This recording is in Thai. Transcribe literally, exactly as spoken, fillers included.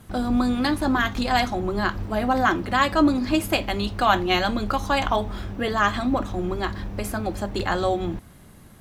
เออมึงนั่งสมาธิอะไรของมึงอะไว้วันหลังก็ได้ก็มึงให้เสร็จอันนี้ก่อนไงแล้วมึงก็ค่อยเอาเวลาทั้งหมดของมึงอะไปสงบสติอารมณ์